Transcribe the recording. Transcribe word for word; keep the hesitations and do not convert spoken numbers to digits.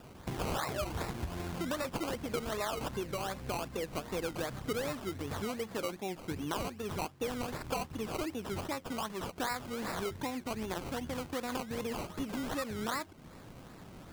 O boletim epidemiológico desta terça-feira, dia treze de julho, foram confirmados apenas quatrocentos e sete novos casos de contaminação pelo coronavírus e dezenove